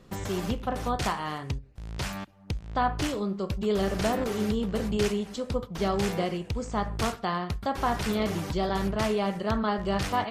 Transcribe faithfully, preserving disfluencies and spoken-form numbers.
di perkotaan. Tapi untuk dealer baru ini berdiri cukup jauh dari pusat kota, tepatnya di Jalan Raya Dramaga K